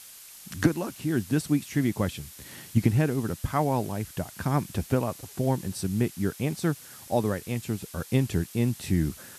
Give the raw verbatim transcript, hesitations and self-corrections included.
Good luck. Here's this week's trivia question. You can head over to powwow life dot com to fill out the form and submit your answer. All the right answers are entered into